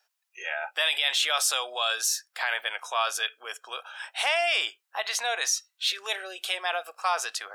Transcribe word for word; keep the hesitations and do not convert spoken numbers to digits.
Yeah. Then again, she also was kind of in a closet with Blue. Hey! I just noticed. She literally came out of the closet to her.